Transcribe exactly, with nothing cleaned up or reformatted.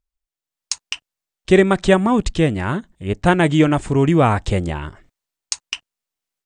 Kĩrĩma kĩa Mount Kenya gĩtanagio na bũrũri wa Kenya.